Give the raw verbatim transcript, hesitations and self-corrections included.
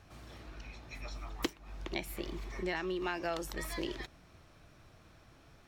Let's see. Did I meet my goals this week?